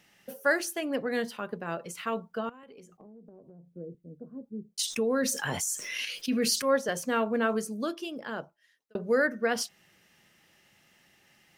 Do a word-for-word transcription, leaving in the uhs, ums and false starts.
The first thing that we're going to talk about is how God is all about restoration. God restores us. He restores us. Now, when I was looking up the word restoration,